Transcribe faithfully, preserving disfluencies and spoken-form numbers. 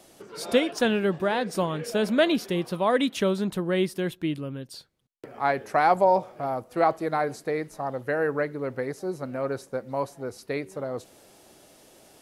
State Senator Brad Zaun says many states have already chosen to raise their speed limits. I travel uh, throughout the United States on a very regular basis and noticed that most of the states that I was